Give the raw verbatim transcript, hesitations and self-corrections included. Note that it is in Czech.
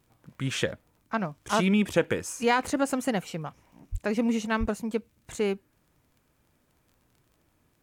Píše. Ano. Přímý přepis. Já třeba jsem si nevšimla. Takže můžeš nám prosím tě při...